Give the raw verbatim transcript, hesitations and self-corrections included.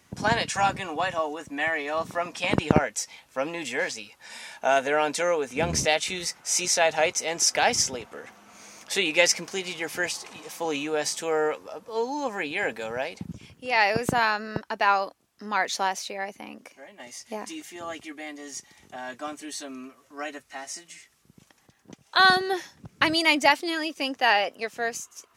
Planet Trog in Whitehall with Marielle from Candy Hearts from New Jersey. Uh, they're on tour with Young Statues, Seaside Heights, and Sky Sleeper. So you guys completed your first full U S tour a little over a year ago, right? Yeah, it was um, about March last year, I think. Very nice. Yeah. Do you feel like your band has uh, gone through some rite of passage? Um, I mean, I definitely think that your first